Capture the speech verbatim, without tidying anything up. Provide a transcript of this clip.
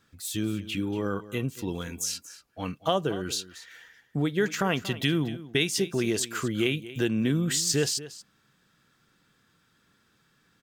exude your influence on others, what you're trying to do basically is create the new system